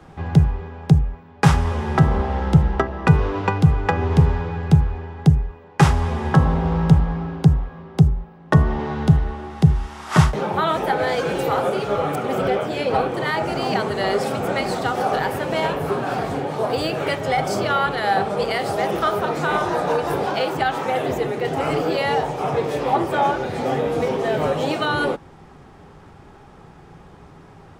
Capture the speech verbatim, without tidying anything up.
Hallo zusammen, ich bin Fasi. Wir sind gerade hier in Unterägeri an der Schweizer Meisterschaft der S M B F, wo ich letztes Jahr äh, meinen ersten Wettkampf hatte. Und ein Jahr später sind wir wieder hier mit dem Sponsor, mit dem Rival.